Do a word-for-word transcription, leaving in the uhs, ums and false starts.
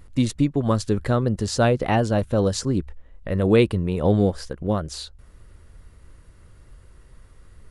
These people must have come into sight as I fell asleep, and awakened me almost at once.